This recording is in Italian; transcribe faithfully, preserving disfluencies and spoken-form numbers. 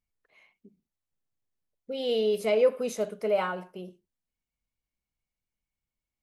Qui, cioè io qui ho tutte le Alpi.